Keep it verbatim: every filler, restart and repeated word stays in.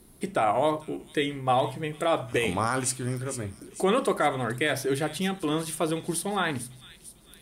E tá, ó, tem mal que vem pra bem. Males que vem pra bem. Quando eu tocava na orquestra, eu já tinha planos de fazer um curso online.